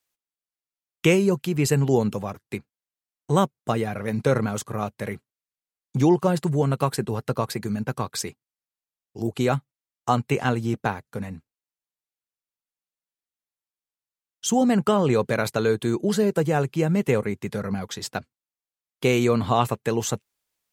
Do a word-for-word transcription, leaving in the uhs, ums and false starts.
Keijo Kivisen luontovartti. Lappajärven törmäyskraatteri. Julkaistu vuonna kaksituhattakaksikymmentäkaksi. Lukija Antti L J Pääkkönen. Suomen kallioperästä löytyy useita jälkiä meteoriittitörmäyksistä. Keijon haastattelussa